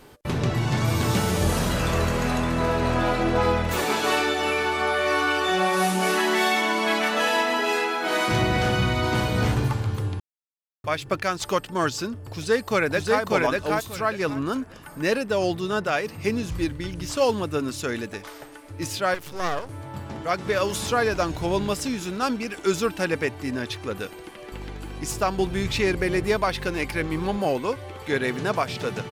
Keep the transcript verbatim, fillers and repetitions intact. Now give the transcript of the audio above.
Başbakan Scott Morrison, Kuzey Kore'de Kuzey kaybolan Kore'de Avustralyalı'nın nerede olduğuna dair henüz bir bilgisi olmadığını söyledi. İsrail Folau, rugby Avustralya'dan kovulması yüzünden bir özür talep ettiğini açıkladı. İstanbul Büyükşehir Belediye Başkanı Ekrem İmamoğlu görevine başladı.